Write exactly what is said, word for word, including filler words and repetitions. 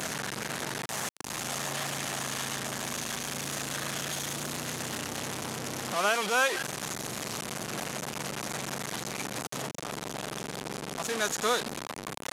Alleen op zee. I think that's good.